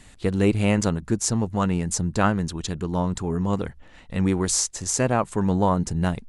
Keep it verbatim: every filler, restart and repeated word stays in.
He had laid hands on a good sum of money and some diamonds which had belonged to her mother, and we were to set out for Milan tonight.